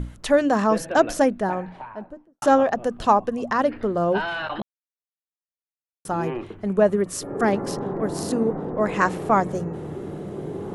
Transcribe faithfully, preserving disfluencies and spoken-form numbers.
turn the house upside down and put the cellar at the top and the attic below side, and whether it's Franks or Sue or half farthing.